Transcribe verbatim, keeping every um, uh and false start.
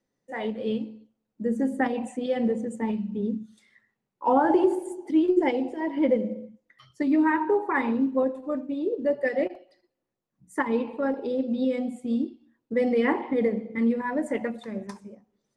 side A, this is side C, and this is side B. All these three sides are hidden. So you have to find what would be the correct side for A, B, and C when they are hidden. And you have a set of choices here.